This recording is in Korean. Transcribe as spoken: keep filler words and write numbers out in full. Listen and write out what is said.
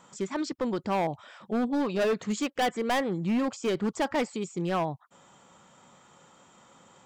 시 삼십 분부터 오후 열두 시까지만 뉴욕시에 도착할 수 있으며